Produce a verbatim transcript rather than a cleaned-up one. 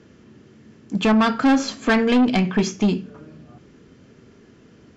Jamarcus, Franklin and Cristy.